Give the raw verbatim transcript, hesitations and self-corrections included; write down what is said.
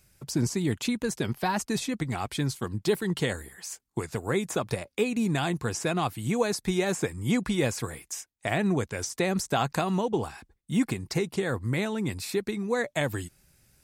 and see your cheapest and fastest shipping options from different carriers, with rates up to eighty-nine percent off U S P S and U P S rates. And with the Stamps dot com mobile app, you can take care of mailing and shipping wherever you